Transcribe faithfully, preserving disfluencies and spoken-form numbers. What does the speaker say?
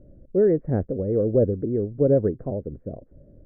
Where is Hathaway, or Weatherby, or whatever he calls himself?